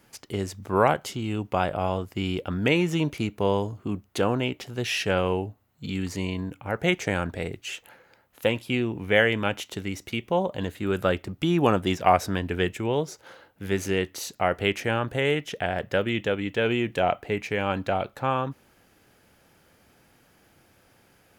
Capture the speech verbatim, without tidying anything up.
is brought to you by all the amazing people who donate to the show using our Patreon page. Thank you very much to these people, and if you would like to be one of these awesome individuals, visit our Patreon page at w w w dot patreon dot com